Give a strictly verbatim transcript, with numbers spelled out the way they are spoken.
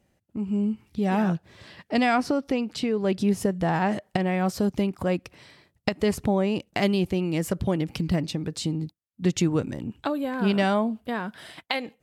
Mm-hmm. Yeah. yeah. And I also think too, like you said that, and I also think like at this point, anything is a point of contention between the two women. Oh yeah. You know? Yeah. And